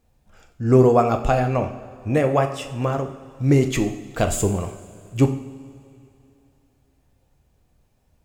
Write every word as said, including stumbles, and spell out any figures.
loro wang' apaya no ne wach mar mecho kar somo no.